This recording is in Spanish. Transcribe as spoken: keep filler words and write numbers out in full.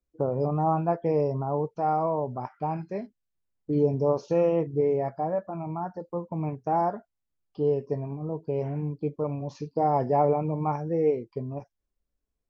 So, es una banda que me ha gustado bastante. Y entonces de acá de Panamá te puedo comentar que tenemos lo que es un tipo de música, ya hablando más de que no es